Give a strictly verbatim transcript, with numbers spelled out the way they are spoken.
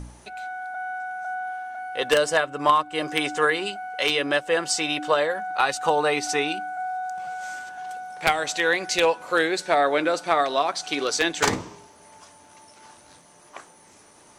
It does have the Mach M P three, A M F M C D player, ice cold A C, power steering, tilt, cruise, power windows, power locks, keyless entry.